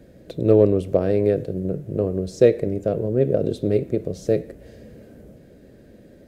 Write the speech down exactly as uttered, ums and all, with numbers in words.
No one was buying it and no one was sick, and he thought, well, maybe I'll just make people sick.